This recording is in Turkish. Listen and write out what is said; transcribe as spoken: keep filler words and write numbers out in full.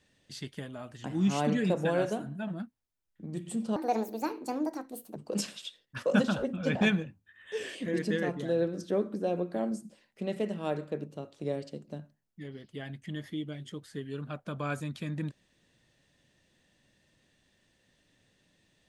Şekerli altıcı. Ay, Uyuşturuyor harika bu insanı arada. aslında ama. Bütün tatlılarımız güzel. Canım da tatlı istedi bu kadar. Konuşurken. Öyle mi? Evet Bütün evet yani. tatlılarımız çok güzel. Bakar mısın? Künefe de harika bir tatlı gerçekten. Evet yani künefeyi ben çok seviyorum. Hatta bazen kendim